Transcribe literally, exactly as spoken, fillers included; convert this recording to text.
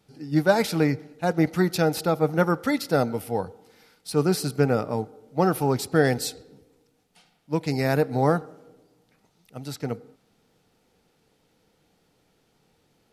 You've actually had me preach on stuff I've never preached on before. So this has been a, a wonderful experience looking at it more. I'm just going to